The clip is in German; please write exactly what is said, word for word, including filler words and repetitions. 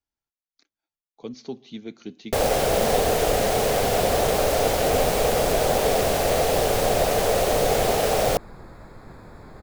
Konstruktive Kritik ist angebracht.